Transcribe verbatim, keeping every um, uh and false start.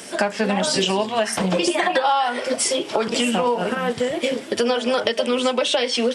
Как ты думаешь, тяжело было с ним? Да, очень тяжело. Это нужно, это нужна большая сила.